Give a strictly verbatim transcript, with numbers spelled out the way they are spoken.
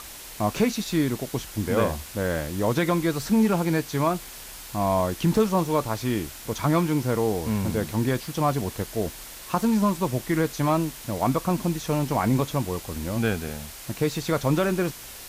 어, 케이씨씨를 꼽고 싶은데요. 네. 네, 어제 경기에서 승리를 하긴 했지만 어, 김태수 선수가 다시 또 장염 증세로 음. 현재 경기에 출전하지 못했고 하승진 선수도 복귀를 했지만 완벽한 컨디션은 좀 아닌 것처럼 보였거든요. 네네. 케이씨씨가 전자랜드를